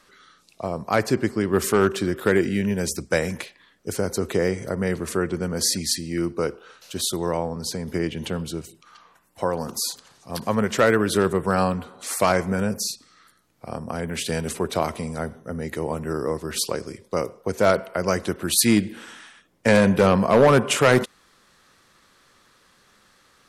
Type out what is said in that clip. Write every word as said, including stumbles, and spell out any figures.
Um, I typically refer to the credit union as the bank, if that's okay. I may refer to them as C C U, but just so we're all on the same page in terms of parlance. Um, I'm going to try to reserve around five minutes. Um, I understand if we're talking, I, I may go under or over slightly. But with that, I'd like to proceed. And um, I want to try to